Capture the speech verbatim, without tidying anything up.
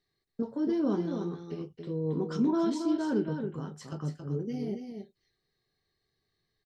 そこではな、えっと、まあ、鴨川シーワールドとか近かったので、